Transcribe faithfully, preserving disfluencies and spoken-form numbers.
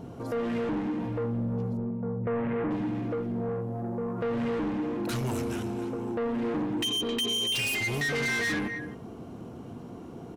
Come on now. Just one.